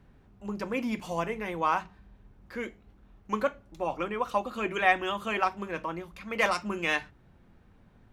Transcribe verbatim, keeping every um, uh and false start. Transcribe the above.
มึงจะไม่ดีพอได้ไงวะคือมึงก็บอกแล้วนี่ว่าเขาก็เคยดูแลมึงเขาเคยรักมึงแต่ตอนนี้เขาแค่ไม่ได้รักมึงไง